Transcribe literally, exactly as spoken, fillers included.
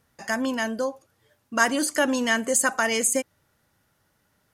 caminando, varios caminantes aparecen